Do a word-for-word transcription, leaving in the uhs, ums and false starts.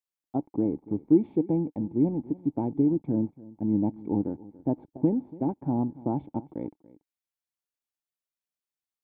Upgrade for free shipping and three hundred sixty-five day returns on your next order. That's quince dot com slash upgrade.